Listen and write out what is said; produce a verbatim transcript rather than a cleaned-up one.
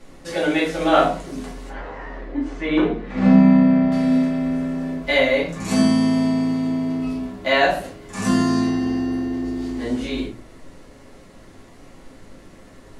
Just gonna mix them up. C, A, F, and G.